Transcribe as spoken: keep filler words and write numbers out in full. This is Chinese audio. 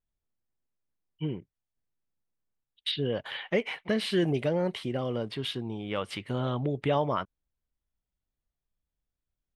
嗯。是，哎，但是你刚刚提到了，就是你有几个目标嘛？